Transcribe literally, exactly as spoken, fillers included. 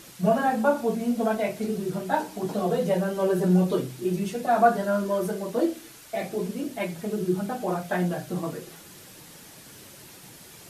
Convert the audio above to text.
মনে রাখবা প্রতিদিন তোমাকে এক থেকে দুই ঘন্টা পড়তে হবে জেনারেল নলেজের মতোই। এই বিষয়টা আবার জেনারেল নলেজের মতোই এক প্রতিদিন এক থেকে দুই ঘন্টা পড়ার টাইম রাখতে হবে।